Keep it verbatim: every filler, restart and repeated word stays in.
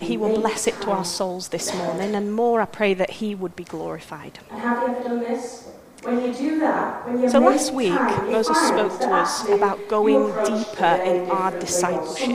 He will bless it to our souls this morning, and more I pray that he would be glorified. And have you ever done this? When you do that, when you so last week, Moses spoke to us about going deeper in our discipleship.